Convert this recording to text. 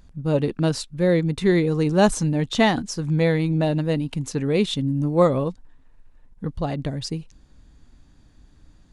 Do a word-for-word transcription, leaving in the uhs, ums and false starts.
but it must very materially lessen their chance of marrying men of any consideration in the world," replied Darcy.